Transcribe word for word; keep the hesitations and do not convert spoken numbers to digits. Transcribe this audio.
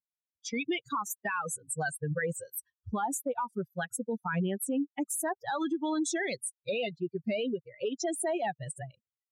Treatment costs thousands less than braces. Plus, they offer flexible financing, accept eligible insurance, and you can pay with your H S A F S A.